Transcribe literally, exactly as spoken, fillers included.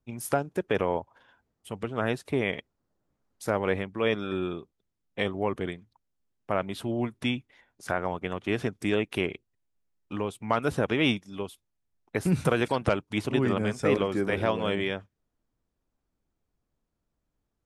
instante, pero son personajes que, o sea, por ejemplo, el, el Wolverine, para mí su ulti, o sea, como que no tiene sentido de que los manda hacia arriba y los estrella contra el piso Uy, no, esa literalmente y ulti es los muy deja a uno de buena. vida.